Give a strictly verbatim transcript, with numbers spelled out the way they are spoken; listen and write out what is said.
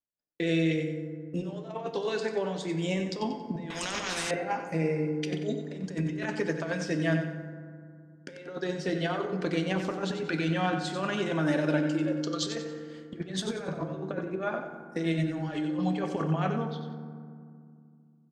eh, no daba todo ese conocimiento de una manera eh, que tú entendieras que te estaba enseñando, pero te enseñaba con pequeñas frases y pequeñas acciones y de manera tranquila. Entonces, yo pienso que la etapa educativa eh, nos ayuda mucho a formarnos